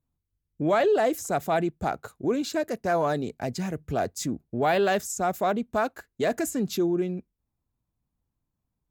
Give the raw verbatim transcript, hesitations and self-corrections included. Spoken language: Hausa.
Wildlife Safari Park wurin shaƙatawa ne a jihar Plateau. Wildlife Safari Park ya kasance wurin